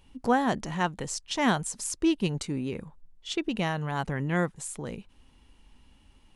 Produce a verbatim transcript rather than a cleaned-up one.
glad to have this chance of speaking to you," she began rather nervously.